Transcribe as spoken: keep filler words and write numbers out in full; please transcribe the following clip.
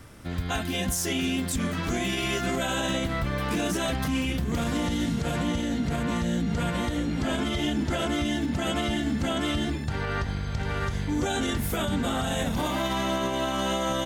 I can't seem to breathe right, 'cause I keep running, running, running, running, running, running, running, running, running from my heart.